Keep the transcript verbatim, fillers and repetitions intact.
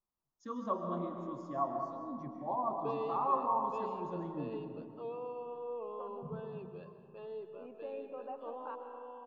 Você usa alguma rede social assim, de fotos e tal, Baby, ou você não usa baby, nenhuma? baby, oh, baby, baby, E tem baby, toda essa parte. oh.